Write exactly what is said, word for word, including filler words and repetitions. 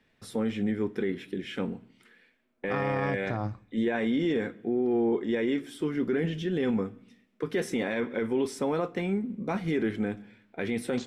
ações de nível três, que eles chamam. Ah, É, tá. e aí, o, e aí surge o grande dilema. Porque assim, a, a evolução ela tem barreiras, né? A gente só